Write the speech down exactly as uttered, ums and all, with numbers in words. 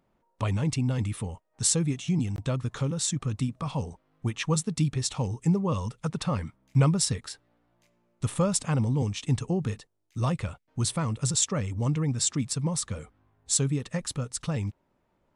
By nineteen ninety-four, the Soviet Union dug the Kola Super Deep Borehole, which was the deepest hole in the world at the time. Number six. The first animal launched into orbit, Laika, was found as a stray wandering the streets of Moscow. Soviet experts claimed